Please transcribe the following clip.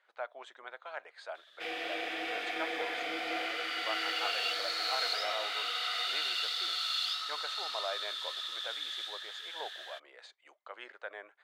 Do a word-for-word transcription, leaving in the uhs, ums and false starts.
tuhatyhdeksänsataakuusikymmentäkahdeksan vanhan amerikkalaisen armeijalaulun Living the Pink, jonka suomalainen kolmekymmentäviisivuotias elokuvamies Jukka Virtanen